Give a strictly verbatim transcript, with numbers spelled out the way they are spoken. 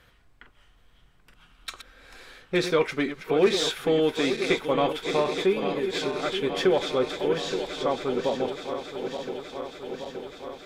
Here's the Ultrabeat voice for the Kick One After Party. It's actually a two oscillator voice, sampling the bottom of